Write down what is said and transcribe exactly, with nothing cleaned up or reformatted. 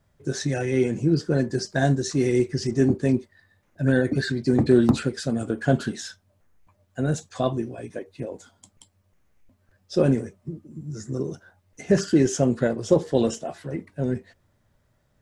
the C I A, and he was going to disband the C I A because he didn't think America should be doing dirty tricks on other countries. And that's probably why he got killed. So anyway, this little history is some crap. It's so full of stuff, right? I mean,